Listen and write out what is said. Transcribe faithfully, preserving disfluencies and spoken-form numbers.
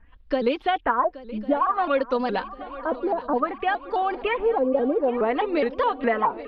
कलेचा ताल जाम आवडतो मला. आपल्या आवडत्या कोणत्याही रंगाने रंगवायला मिळतं आपल्याला.